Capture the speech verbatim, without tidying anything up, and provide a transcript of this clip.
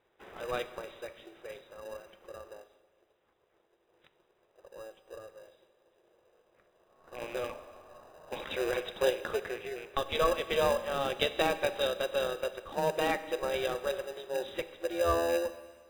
I like my sexy face. I don't want to have to put on this. I don't want to have to put on this. Oh no. Walter Red's playing clicker here. Uh, if you don't, if you don't uh, get that, that's a that's a that's a callback to my uh, Resident Evil six video.